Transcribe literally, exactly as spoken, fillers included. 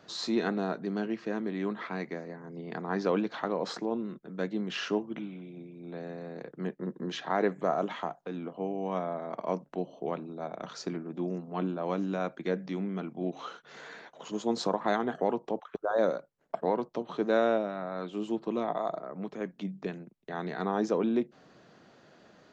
بُصّي، أنا دماغي فيها مليون حاجة، يعني أنا عايز أقول لِك حاجة أصلًا باجي من الشغل م م مش عارف بقى ألحق اللي هو أطبخ والّا أغسل الهدوم والّا، والّا، بجد يومي ملبوخ، خصوصًا صراحة يعني حوار الطبخ ده حوار الطبخ ده زوزو طلع مُتعب جدًا، يعني أنا عايز أقول لِك